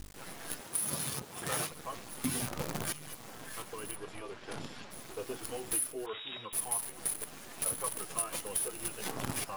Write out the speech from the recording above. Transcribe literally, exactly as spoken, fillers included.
That's what I did with the other test. But this is mostly for heating of coffee. A couple of times, so instead of using uh,